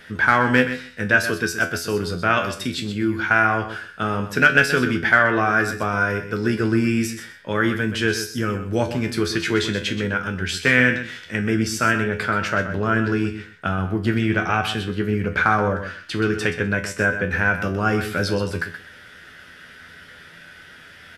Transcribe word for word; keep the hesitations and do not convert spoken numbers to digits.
empowerment. And that's what this episode is about, is teaching you how um, to not necessarily be paralyzed by the legalese, or even just, you know, walking into a situation that you may not understand and maybe signing a contract blindly. Uh, we're giving you the options. We're giving you the power to really take the next step and have the life as well as the